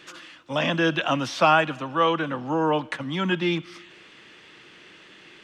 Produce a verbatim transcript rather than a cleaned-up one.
landed on the side of the road in a rural community.